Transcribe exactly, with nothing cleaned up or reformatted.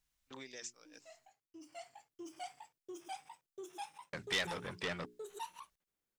Will, eso es. Te entiendo, te entiendo.